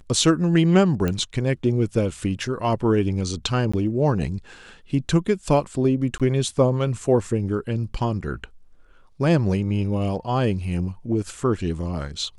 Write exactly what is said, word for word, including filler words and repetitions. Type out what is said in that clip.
a certain remembrance connecting with that feature operating as a timely warning, he took it thoughtfully between his thumb and forefinger and pondered. Lamley, meanwhile, eyeing him with furtive eyes.